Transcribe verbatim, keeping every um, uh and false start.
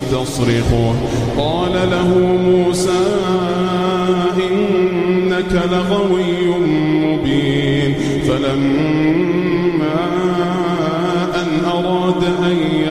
تصرخون قال له موسى إنك لغوي مبين فلما أن أراد أن